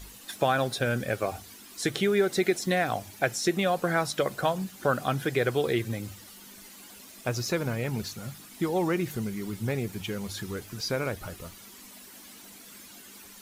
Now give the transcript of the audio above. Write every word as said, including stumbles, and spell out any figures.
final term ever. Secure your tickets now at sydney opera house dot com for an unforgettable evening. As a seven a m listener, you're already familiar with many of the journalists who work for the Saturday paper.